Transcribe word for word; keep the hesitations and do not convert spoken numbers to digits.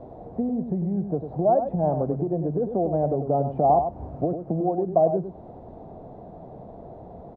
Thieves who used a sledgehammer to get into this Orlando gun shop were thwarted by this